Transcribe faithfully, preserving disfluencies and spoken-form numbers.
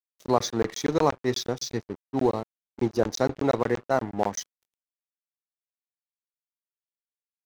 La selecció de la peça s'efectua mitjançant una vareta amb mos.